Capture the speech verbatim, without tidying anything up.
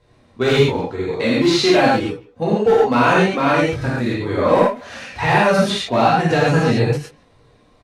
웨이브 그리고 엠비씨 라디오 홍보 많이 많이 부탁드리고요. 다양한 소식과 현장 사진은